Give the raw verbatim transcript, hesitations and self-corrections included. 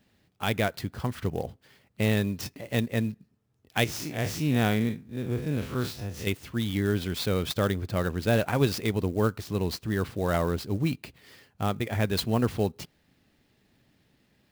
I got too comfortable. And and and I see, I see now, in the first, I'd say, three years or so of starting Photographers Edit, I was able to work as little as three or four hours a week. Uh, I had this wonderful team